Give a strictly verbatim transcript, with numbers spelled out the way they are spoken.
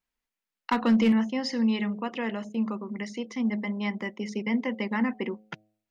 A continuación se unieron cuatro de los cinco congresistas independientes disidentes de Gana Perú.